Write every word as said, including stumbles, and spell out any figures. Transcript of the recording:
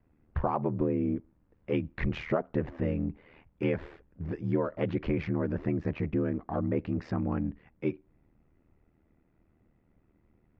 probably a constructive thing if the, your education or the things that you're doing are making someone a